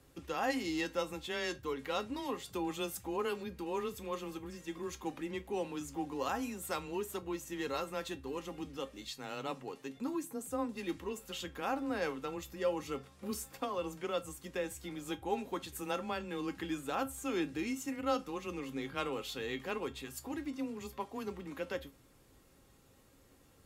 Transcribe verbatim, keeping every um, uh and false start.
Да, и это означает только одно, что уже скоро мы тоже сможем загрузить игрушку прямиком из Гугла, и само собой сервера, значит, тоже будут отлично работать. Новость на самом деле просто шикарная, потому что я уже устал разбираться с китайским языком, хочется нормальную локализацию, да и сервера тоже нужны хорошие. Короче, скоро, видимо, уже спокойно будем катать...